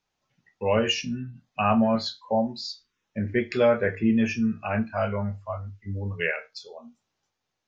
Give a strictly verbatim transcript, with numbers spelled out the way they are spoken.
Roichen, Amos Combs, Entwickler der klinischen Einteilung von Immunreaktionen.